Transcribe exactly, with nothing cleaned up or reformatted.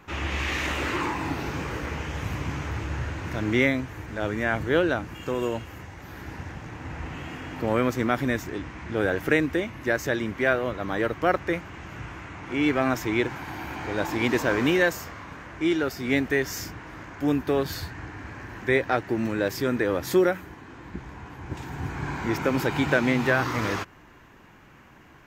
También la avenida Arriola, todo, como vemos en imágenes, el, lo de al frente ya se ha limpiado la mayor parte, y van a seguir con las siguientes avenidas y los siguientes puntos de acumulación de basura. Y estamos aquí también ya en el